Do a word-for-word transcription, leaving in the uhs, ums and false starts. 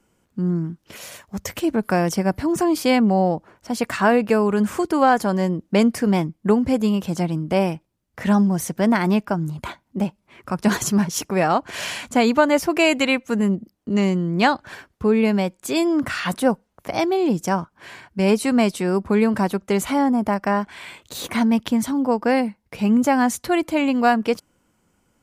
음, 어떻게 입을까요? 제가 평상시에 뭐 사실 가을 겨울은 후드와 저는 맨투맨 롱패딩의 계절인데 그런 모습은 아닐 겁니다. 네, 걱정하지 마시고요. 자, 이번에 소개해드릴 분은요, 볼륨의 찐 가족 패밀리죠. 매주 매주 볼륨 가족들 사연에다가 기가 막힌 선곡을 굉장한 스토리텔링과 함께